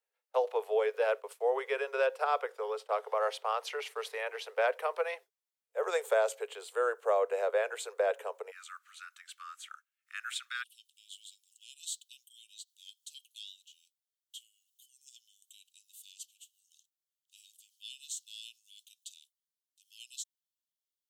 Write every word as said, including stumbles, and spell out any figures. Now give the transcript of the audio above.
help avoid that. Before we get into that topic, though, let's talk about our sponsors. First, the Anderson Bat Company. Everything Fast Pitch is very proud to have Anderson Bat Company as our presenting sponsor. Anderson Bat Company is using the latest and greatest bat technology to corner the market in the fast pitch world. They have the minus nine rocket tip, the minus